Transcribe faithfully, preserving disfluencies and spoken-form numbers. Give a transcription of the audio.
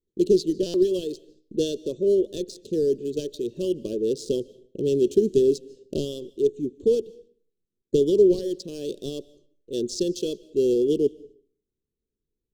Because you've got to realize that the whole X carriage is actually held by this. So, I mean, the truth is, um, if you put the little wire tie up and cinch up the little